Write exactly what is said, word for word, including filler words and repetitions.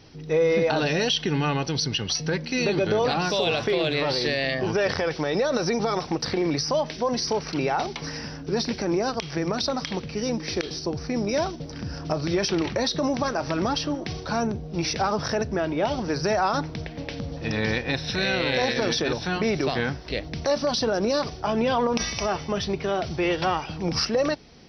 על האש? כאילו מה אתם עושים שם? סטייקים? בגדול שורפים דברים. זה חלק מהעניין, אז אם כבר אנחנו מתחילים לשרוף, בואו נשרוף נייר. אז יש לי כאן נייר, ומה שאנחנו מכירים כששורפים נייר, אז יש לנו אש כמובן, אבל משהו כאן נשאר חלק מהנייר, וזה ה... אפר... אפר שלו, בדיוק. אפר של הנייר, הנייר לא נשרף, מה שנקרא בעירה מושלמת.